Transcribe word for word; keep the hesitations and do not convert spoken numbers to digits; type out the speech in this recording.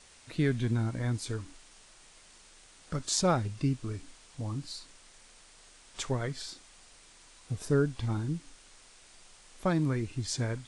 Akio did not answer, but sighed deeply, once, twice, a third time. Finally he said,